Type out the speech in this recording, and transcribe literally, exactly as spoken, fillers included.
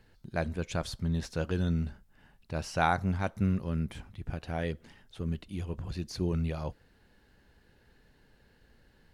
Landwirtschaftsministerinnen das Sagen hatten und die Partei somit ihre Position ja auch